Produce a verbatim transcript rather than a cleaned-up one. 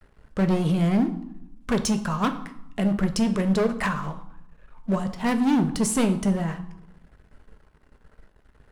Pretty hen, pretty cock, and pretty brindled cow. What have you to say to that?